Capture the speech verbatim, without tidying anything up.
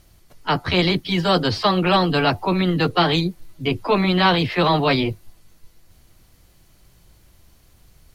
Après l'épisode sanglant de la Commune de Paris, des communards y furent envoyés.